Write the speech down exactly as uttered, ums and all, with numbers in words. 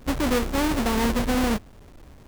itu biasanya kebanyakan kita